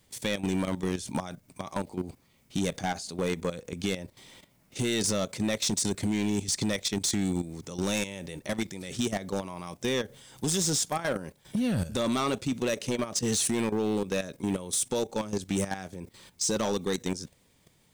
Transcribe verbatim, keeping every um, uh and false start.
family members. My my uncle, he had passed away, but again, his uh, connection to the community, his connection to the land and everything that he had going on out there was just inspiring. Yeah. The amount of people that came out to his funeral that, you know, spoke on his behalf and said all the great things